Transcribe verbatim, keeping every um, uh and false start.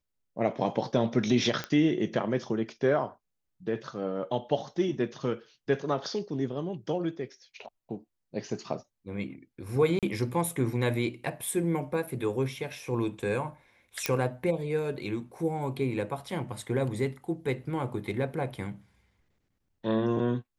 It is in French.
voilà, pour apporter un peu de légèreté et permettre au lecteur d'être euh, emporté, d'être, d'être l'impression qu'on est vraiment dans le texte, je trouve, avec cette phrase. Non, mais vous voyez, je pense que vous n'avez absolument pas fait de recherche sur l'auteur, sur la période et le courant auquel il appartient, parce que là, vous êtes complètement à côté de la plaque, hein. Hum,